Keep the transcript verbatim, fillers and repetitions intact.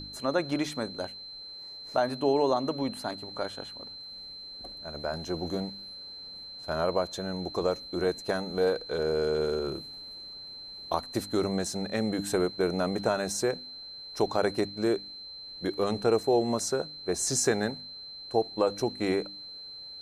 da girişmediler. Bence doğru olan da buydu sanki bu karşılaşmada. Yani bence bugün Fenerbahçe'nin bu kadar üretken ve e, aktif görünmesinin en büyük sebeplerinden bir tanesi çok hareketli bir ön tarafı olması ve Sisse'nin topla çok iyi